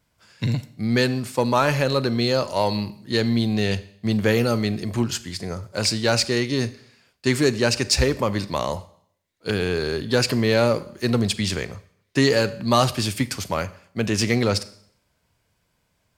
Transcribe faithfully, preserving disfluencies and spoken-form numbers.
Mm. Men for mig handler det mere om ja, mine, mine vaner og mine impulsspisninger. Altså jeg skal ikke, det er ikke fordi, at jeg skal tabe mig vildt meget. Øh, jeg skal mere ændre mine spisevaner. Det er meget specifikt hos mig, men det er til gengæld også